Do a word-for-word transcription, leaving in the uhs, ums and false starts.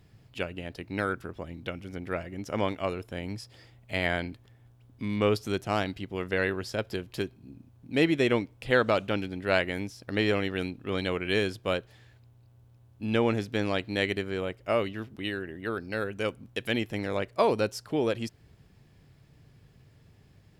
gigantic nerd for playing Dungeons and Dragons, among other things. And most of the time, people are very receptive to, maybe they don't care about Dungeons and Dragons, or maybe they don't even really know what it is, but no one has been like negatively like, oh, you're weird or you're a nerd. They'll, if anything, they're like, oh, that's cool that he's